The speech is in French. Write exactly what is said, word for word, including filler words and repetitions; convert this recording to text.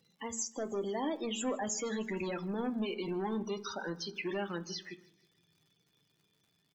À Cittadella, il joue assez régulièrement mais est loin d'être un titulaire indiscutable.